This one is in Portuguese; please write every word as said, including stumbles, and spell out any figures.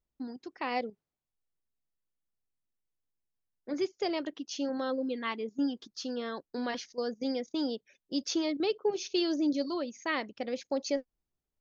Muito caro. Não sei se você lembra que tinha uma lumináriazinha que tinha umas florzinhas assim e, e tinha meio que uns fiozinhos de luz, sabe? Que eram as pontinhas